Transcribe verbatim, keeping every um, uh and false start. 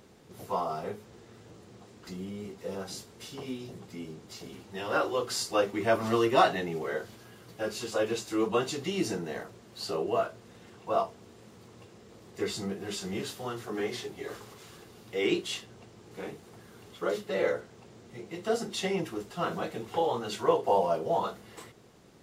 five d s p dt. Now that looks like we haven't really gotten anywhere. That's just, I just threw a bunch of d's in there. So what? Well, there's some, there's some useful information here. H, okay, it's right there. It doesn't change with time. I can pull on this rope all I want.